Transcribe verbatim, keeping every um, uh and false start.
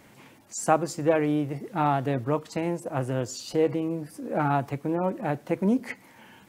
subsidiary uh, the blockchains as a shading uh, techno uh, technique